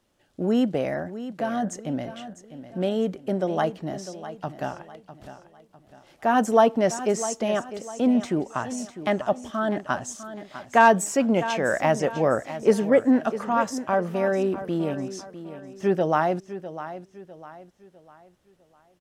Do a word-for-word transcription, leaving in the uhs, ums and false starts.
We bear God's image, made in the likeness of God. God's likeness is stamped into us and upon us. God's signature, as it were, is written across our very beings through the lives